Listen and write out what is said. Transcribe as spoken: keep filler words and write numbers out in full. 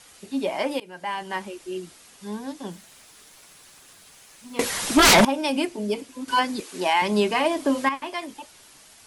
Chứ dễ gì mà ba anh ma thì gì. Ừm. Với lại thấy Negip cũng dễ thương hơn, dạ nhiều cái tương tác á, nhiều cái